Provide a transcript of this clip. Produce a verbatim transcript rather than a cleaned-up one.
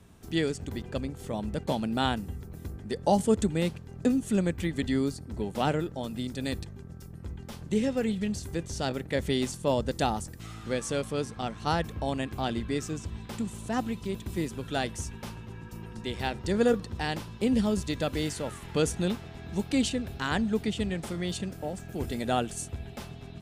appears to be coming from the common man. They offer to make inflammatory videos go viral on the internet. They have arrangements with cyber cafes for the task, where surfers are hired on an hourly basis to fabricate Facebook likes. They have developed an in-house database of personal, vocation and location information of sporting adults.